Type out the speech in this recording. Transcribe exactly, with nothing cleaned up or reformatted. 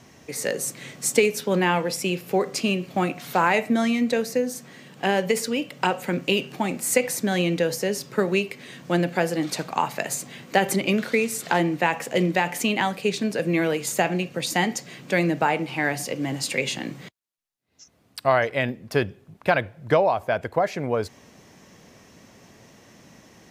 States will now receive fourteen point five million doses uh, this week, up from eight point six million doses per week when the president took office. That's an increase in, vac- in vaccine allocations of nearly seventy percent during the Biden-Harris administration. All right, and to kind of go off that, the question was,